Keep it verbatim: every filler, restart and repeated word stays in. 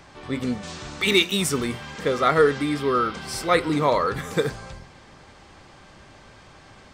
we can beat it easily, because I heard these were slightly hard.